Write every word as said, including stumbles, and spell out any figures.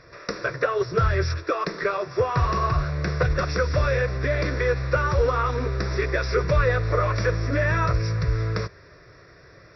Тогда узнаешь, кто кого. Тогда живое бей металлом, тебя живое прочит смерть.